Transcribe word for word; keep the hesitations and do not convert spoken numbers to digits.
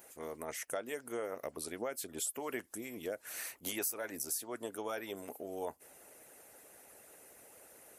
наш коллега, обозреватель, историк, и я, Гия Саралидзе. Сегодня говорим о